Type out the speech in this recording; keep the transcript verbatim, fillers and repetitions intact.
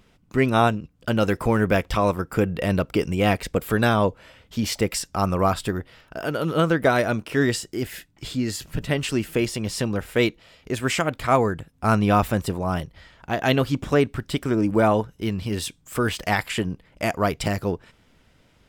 bring on another cornerback, Tolliver could end up getting the axe, but for now, he sticks on the roster. Another guy I'm curious if he's potentially facing a similar fate is Rashad Coward on the offensive line. I, I know he played particularly well in his first action at right tackle.